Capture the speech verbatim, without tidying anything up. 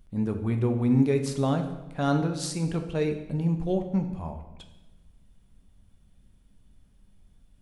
In the widow Wingate's life, candles seem to play an important part.